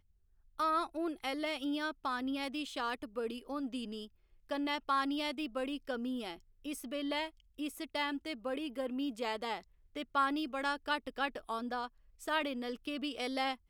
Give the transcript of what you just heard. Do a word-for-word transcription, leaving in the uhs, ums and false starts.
हां हून ऐल्लै इ'यां पानियै दी शार्ट बड़ी होंदी नी कन्नै पानियै दी बड़ी कमी ऐ इस बेल्लै इस टैम ते बड़ी गर्मी जैदा ऐ ते पानी बड़ा घट्ट घट्ट औंदा साढ़े नलके बी ऐल्लै